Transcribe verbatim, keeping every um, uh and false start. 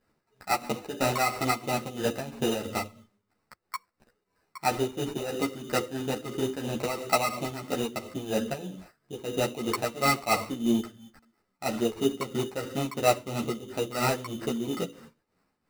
आप सबसे पहले ऑप्शन आपके यहाँ पे मिलता है शेयर का। आप जैसे शेयर को क्लिक करते हैं, शेयर को क्लिक करने के बाद अब आपके यहाँ पर एक ऑप्शन मिलता है, जैसा कि आपको दिखाई पड़ रहा है कॉपी लिंक। आप जैसे इस पर क्लिक करते हैं फिर आपको यहाँ पर दिखाई पड़ रहा है नीचे लिंक